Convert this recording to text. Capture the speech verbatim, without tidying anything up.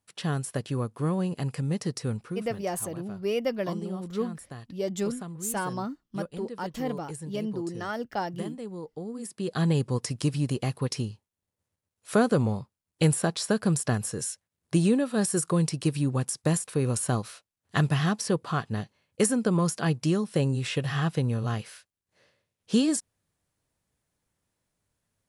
chance that you are growing and committed to improvement. ವೇದವ್ಯಾಸರು ವೇದಗಳನ್ನು ಋಗ್, ಯಜುರ್, ಸಾಮ ಮತ್ತು ಅಥರ್ವ ಎಂದು ನಾಲ್ಕಾಗಿ then they will always be unable to give you the equity. Furthermore, in such circumstances, the universe is going to give you what's best for yourself, and perhaps your partner isn't the most ideal thing you should have in your life. He is